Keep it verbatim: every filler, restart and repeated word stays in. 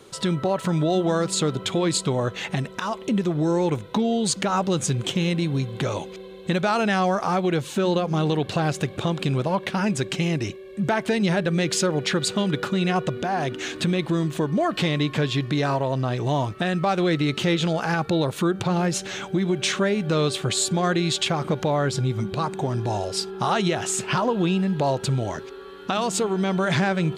Costume bought from Woolworths or the toy store, and out into the world of ghouls, goblins, and candy we'd go. In about an hour, I would have filled up my little plastic pumpkin with all kinds of candy. Back then, you had to make several trips home to clean out the bag to make room for more candy because you'd be out all night long. And by the way, the occasional apple or fruit pies, we would trade those for Smarties, chocolate bars, and even popcorn balls. Ah yes, Halloween in Baltimore. I also remember having